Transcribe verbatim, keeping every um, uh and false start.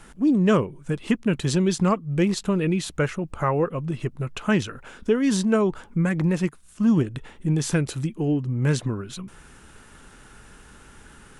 We know that hypnotism is not based on any special power of the hypnotizer. There is no magnetic fluid in the sense of the old mesmerism.